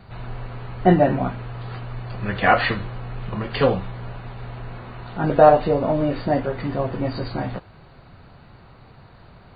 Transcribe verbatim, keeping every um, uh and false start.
And then what? I'm going to capture him. I'm going to kill him. On the battlefield, only a sniper can go up against a sniper.